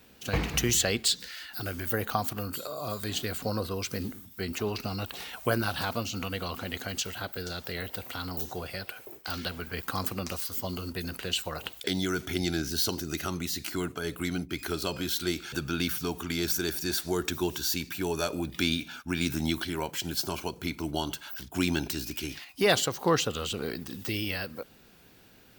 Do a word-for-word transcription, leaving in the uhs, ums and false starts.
to two sites, and I'd be very confident, obviously, if one of those been been chosen on it. When that happens, and Donegal County Council is happy that they are, that planning will go ahead, and I would be confident of the funding being in place for it. In your opinion, is this something that can be secured by agreement? Because obviously the belief locally is that if this were to go to C P O, that would be really the nuclear option. It's not what people want. Agreement is the key. Yes, of course it is. The uh,